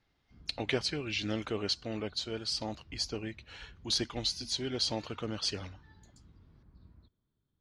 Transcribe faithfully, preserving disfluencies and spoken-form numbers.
Au quartier original correspond l'actuel centre historique où s'est constitué le centre commercial.